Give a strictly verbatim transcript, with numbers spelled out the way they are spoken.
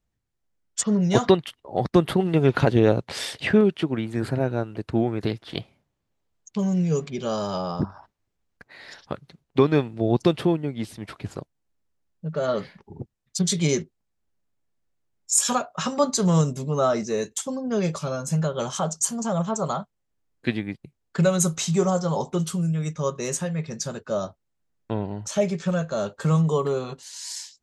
초능력? 어떤, 어떤 초능력을 가져야 효율적으로 인생 살아가는데 도움이 될지. 초능력이라. 아, 너는 뭐 어떤 초능력이 있으면 좋겠어? 그러니까 솔직히 사람 한 번쯤은 누구나 이제 초능력에 관한 생각을 하, 상상을 하잖아. 그지, 그지? 그러면서 비교를 하잖아. 어떤 초능력이 더 내 삶에 괜찮을까? 어, 어. 살기 편할까? 그런 거를